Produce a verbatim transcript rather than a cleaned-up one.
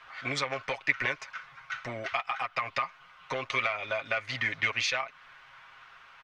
Nous avons porté plainte pour attentat contre la, la, la vie de, de Richard.